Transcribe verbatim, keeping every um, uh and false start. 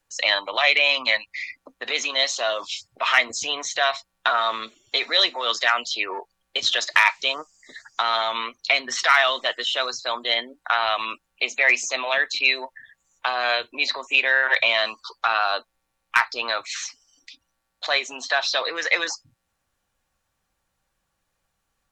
and the lighting and the busyness of behind the scenes stuff, um, it really boils down to it's just acting. Um, and the style that the show is filmed in um, is very similar to uh, musical theater and uh, acting of plays and stuff. So it was it was